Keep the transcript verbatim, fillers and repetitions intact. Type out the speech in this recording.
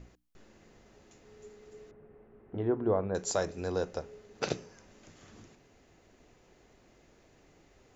не люблю анет сай нилетто